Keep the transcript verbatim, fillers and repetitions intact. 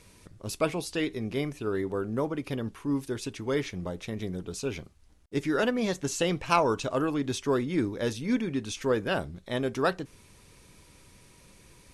a special state in game theory where nobody can improve their situation by changing their decision. If your enemy has the same power to utterly destroy you as you do to destroy them, and a direct